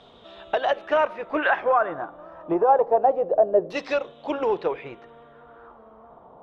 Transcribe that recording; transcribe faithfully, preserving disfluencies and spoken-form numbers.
الأذكار في كل أحوالنا، لذلك نجد أن الذكر كله توحيد.